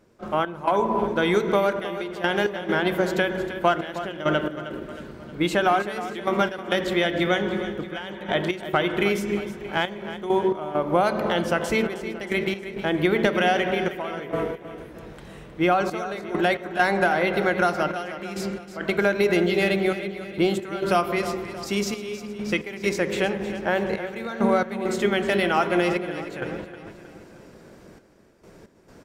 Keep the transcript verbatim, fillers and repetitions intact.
on how the youth power can be channeled and manifested for national development. We shall always remember the pledge we are given to plant at least five trees and to uh, work and succeed with integrity and give it a priority to follow it. We also like, would like to thank the I I T Madras authorities, particularly the engineering unit, Dean Students Office, C C E, security section, and everyone who have been instrumental in organizing the lecture.